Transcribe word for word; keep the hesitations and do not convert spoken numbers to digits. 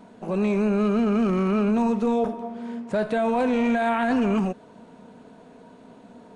النذر فتول عنه